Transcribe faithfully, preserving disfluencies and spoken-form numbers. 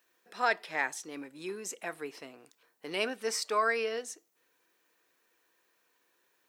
Podcast name of Use Everything. The name of this story is